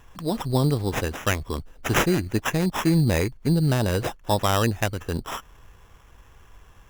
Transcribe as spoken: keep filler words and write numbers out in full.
What wonderful, says Franklin, to see the change soon made in the manners of our inhabitants.